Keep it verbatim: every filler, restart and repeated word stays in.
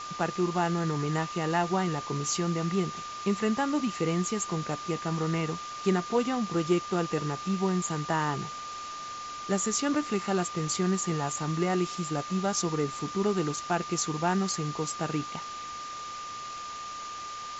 parque urbano en homenaje al agua en la Comisión de Ambiente, enfrentando diferencias con Katia Cambronero, quien apoya un proyecto alternativo en Santa Ana. La sesión refleja las tensiones en la Asamblea Legislativa sobre el futuro de los parques urbanos en Costa Rica.